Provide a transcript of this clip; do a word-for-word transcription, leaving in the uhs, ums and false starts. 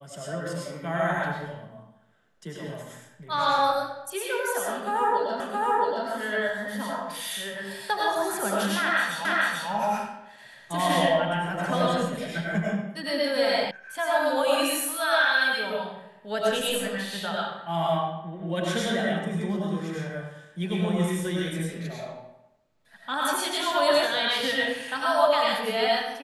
小肉小鱼干啊这种这种零食。呃，其实这种小鱼干我倒是我倒是很少吃，但我很喜欢吃辣条，就是辣条对对对对，像魔芋丝啊那种，我挺喜欢吃的。啊，我我吃的两个最多的就是一个魔芋丝，一个鸡腿烧。啊，其实这个我也很爱吃，然后我感觉